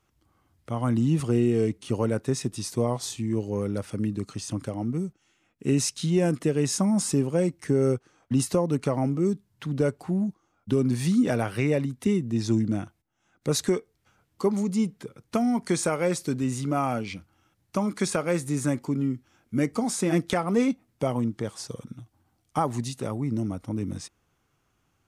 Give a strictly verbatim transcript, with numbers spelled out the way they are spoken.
par un livre et euh, qui relatait cette histoire sur euh, la famille de Christian Carambeu. Et ce qui est intéressant, c'est vrai que l'histoire de Carambeu, tout d'un coup, donne vie à la réalité des os humains. Parce que, comme vous dites, tant que ça reste des images, tant que ça reste des inconnus, mais quand c'est incarné par une personne, ah, vous dites, ah oui, non, mais attendez, mais c'est...